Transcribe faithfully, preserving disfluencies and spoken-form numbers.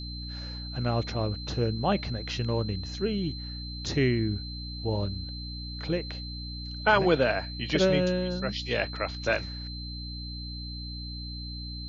And I'll try to turn my connection on in three, two, one, click. And we're there. You just Ta-da. Need to refresh the aircraft then.